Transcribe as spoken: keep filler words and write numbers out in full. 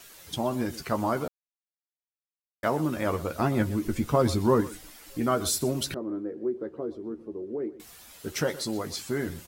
time you have to come over. Element out of it, aren't you? If you close the roof, you know the storm's coming in that week. They close the roof for the week. The track's always firm.